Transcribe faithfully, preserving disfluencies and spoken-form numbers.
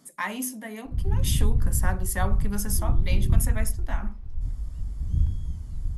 Aí isso daí é o que machuca, sabe? Isso é algo que você só aprende quando você vai estudar.